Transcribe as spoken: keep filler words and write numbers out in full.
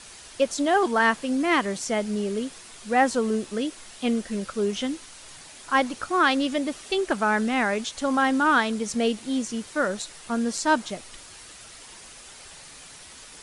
"It's no laughing matter," said Neelie, resolutely, in conclusion. "I decline even to think of our marriage till my mind is made easy first on the subject."